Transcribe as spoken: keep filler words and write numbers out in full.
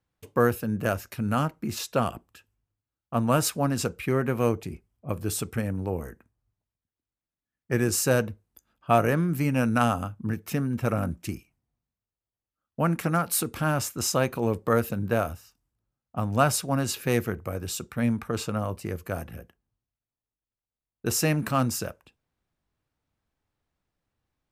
birth and death cannot be stopped unless one is a pure devotee of the Supreme Lord. It is said, Harim vina na mritim taranti. One cannot surpass the cycle of birth and death unless one is favored by the Supreme Personality of Godhead. The same concept.